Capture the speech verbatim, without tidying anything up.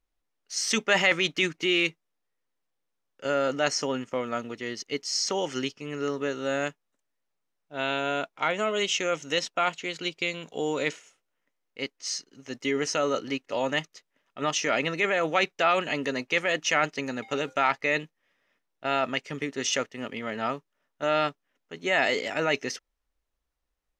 super heavy duty. Uh, that's all in foreign languages. It's sort of leaking a little bit there. Uh, I'm not really sure if this battery is leaking or if it's the Duracell that leaked on it. I'm not sure. I'm going to give it a wipe down. I'm going to give it a chance. I'm going to put it back in. Uh, my computer's shouting at me right now. Uh, but yeah, I, I like this.